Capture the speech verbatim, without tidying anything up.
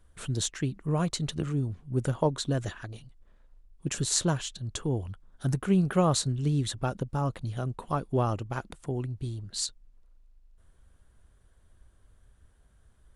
from the street right into the room with the hog's leather hanging, which was slashed and torn, and the green grass and leaves about the balcony hung quite wild about the falling beams.